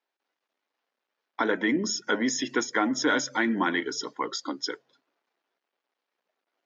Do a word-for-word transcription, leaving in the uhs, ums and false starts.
Allerdings erwies sich das Ganze als einmaliges Erfolgskonzept.